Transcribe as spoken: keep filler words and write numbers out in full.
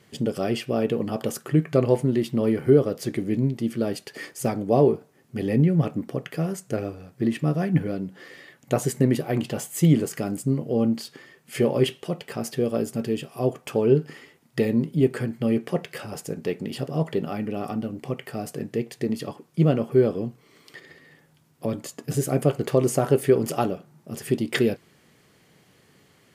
Reichweite und habe das Glück, dann hoffentlich neue Hörer zu gewinnen, die vielleicht sagen, wow, Millennium hat einen Podcast, da will ich mal reinhören. Das ist nämlich eigentlich das Ziel des Ganzen und für euch Podcast-Hörer ist natürlich auch toll, denn ihr könnt neue Podcasts entdecken. Ich habe auch den einen oder anderen Podcast entdeckt, den ich auch immer noch höre und es ist einfach eine tolle Sache für uns alle, also für die Kreativen.